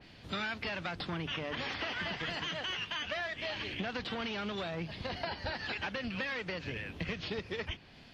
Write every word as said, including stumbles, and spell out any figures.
Oh, I've got about twenty kids. Very busy. Another twenty on the way. I've been very busy.